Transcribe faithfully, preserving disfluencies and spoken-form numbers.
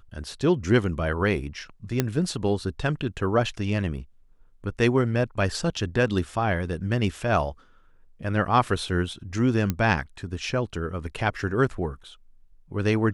and still driven by rage, the Invincibles attempted to rush the enemy, but they were met by such a deadly fire that many fell, and their officers drew them back to the shelter of the captured earthworks, where they were